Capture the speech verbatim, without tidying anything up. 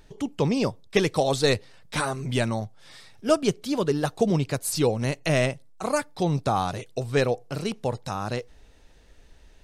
tutto mio che le cose cambiano. L'obiettivo della comunicazione è raccontare, ovvero riportare